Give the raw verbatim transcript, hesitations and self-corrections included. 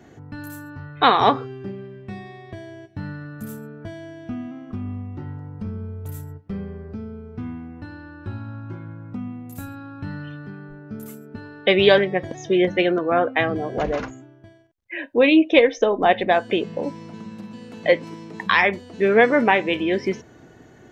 Aw. If you don't think that's the sweetest thing in the world, I don't know what is. What do you care so much about people? It, I remember my videos used